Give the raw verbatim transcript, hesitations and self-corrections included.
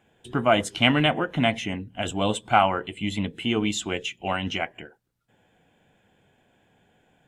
This provides camera network connection as well as power if using a P O E switch or injector.